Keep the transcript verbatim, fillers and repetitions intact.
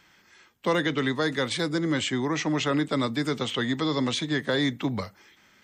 Τώρα και το Λιβάη Γκαρσία δεν είμαι σίγουρος, όμως αν ήταν αντίθετα στο γήπεδο θα μας είχε καεί η Τούμπα.